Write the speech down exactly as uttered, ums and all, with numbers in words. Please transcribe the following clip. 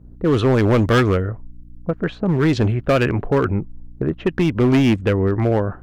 There was only one burglar, but for some reason he thought it important that it should be believed there were more.